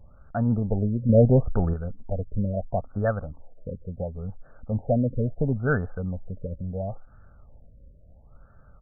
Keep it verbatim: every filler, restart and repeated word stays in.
I neither believe nor disbelieve it, but it cannot affect the evidence, said Sir Gregory. Then send the case to the jury, said Mister Quackenboss.